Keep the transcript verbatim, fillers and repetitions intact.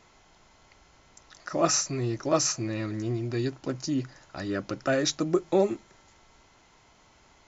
Классные, классные, мне не дает плати, а я пытаюсь, чтобы он...